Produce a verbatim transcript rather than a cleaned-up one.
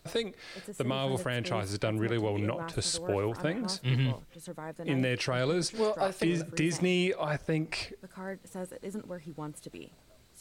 I think the Marvel franchise has done really well not to spoil things mm-hmm. in their trailers. Well, I think Dis- Disney, I think... The card says it isn't where he wants to be.